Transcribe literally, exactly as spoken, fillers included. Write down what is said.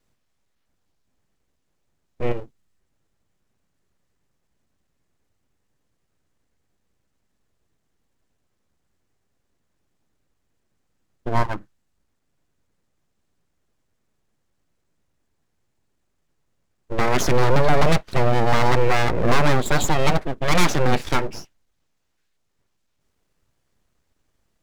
مم. واحد. ما عشان يعملها ليميت، لما لما مسلسل ليميت اتنين عشان ما يفهمش.